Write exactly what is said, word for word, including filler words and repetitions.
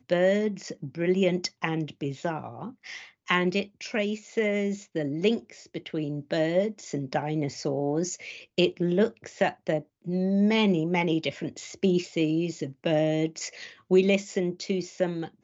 Birds Brilliant and Bizarre, and it traces the links between birds and dinosaurs. It looks at the many, many different species of birds. We listened to some